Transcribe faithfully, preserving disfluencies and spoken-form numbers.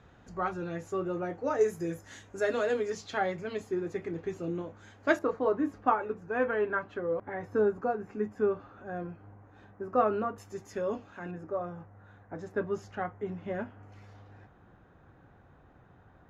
bras and I saw them like, what is this? Because I know, let me just try it, let me see if they're taking the piss or not. First of all, this part looks very very natural. Alright, so it's got this little um it's got a knot detail and it's got a adjustable strap in here.